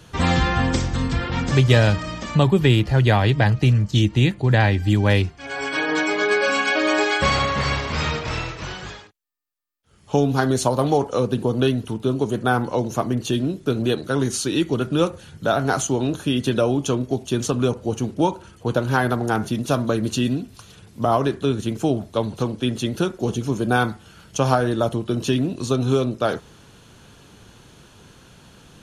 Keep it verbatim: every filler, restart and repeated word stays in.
Bây giờ, mời quý vị theo dõi bản tin chi tiết của đài vê o a. Hôm hai mươi sáu tháng một, ở tỉnh Quảng Ninh, Thủ tướng của Việt Nam ông Phạm Minh Chính tưởng niệm các liệt sĩ của đất nước đã ngã xuống khi chiến đấu chống cuộc chiến xâm lược của Trung Quốc hồi tháng hai năm một nghìn chín trăm bảy mươi chín. Báo điện tử Chính phủ, cổng thông tin chính thức của Chính phủ Việt Nam, cho hay là Thủ tướng Chính dâng hương tại